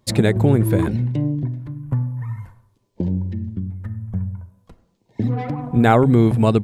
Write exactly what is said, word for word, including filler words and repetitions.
Disconnect cooling fan. Now remove motherboard